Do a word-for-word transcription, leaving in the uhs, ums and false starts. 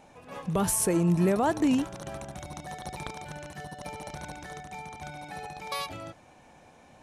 Бассейн для воды.